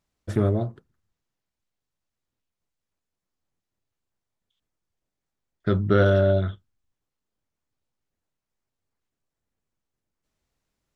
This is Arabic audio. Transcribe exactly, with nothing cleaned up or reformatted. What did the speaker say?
فيما بعد. طب آه،